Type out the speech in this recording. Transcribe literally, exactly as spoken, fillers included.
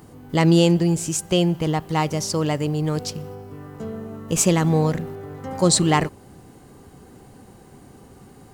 lamiendo insistente la playa sola de mi noche. Es el amor con su largo